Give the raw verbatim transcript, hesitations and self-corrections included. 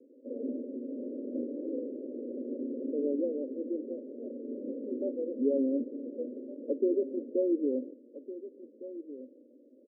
Yeah, man. Okay, this will stay here. Okay, this will stay here.